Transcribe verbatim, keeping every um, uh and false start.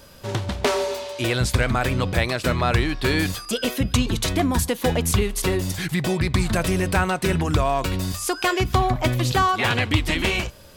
Elen strömmar in och pengar strömmar ut, ut. Det är för dyrt, det måste få ett slut, slut. Vi borde byta till ett annat elbolag. Så kan vi få ett förslag. Ja, nu byter vi.